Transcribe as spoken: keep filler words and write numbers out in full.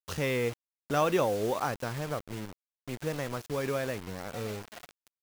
โอเคแล้วเดี๋ยวอาจจะให้แบบมีมีเพื่อนในมาช่วยด้วยอะไรอย่างเงี้ยเออ